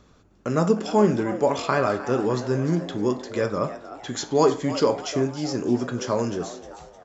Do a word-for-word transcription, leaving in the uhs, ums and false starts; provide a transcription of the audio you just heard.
Another point the report highlighted was the need to work together to exploit future opportunities and overcome challenges.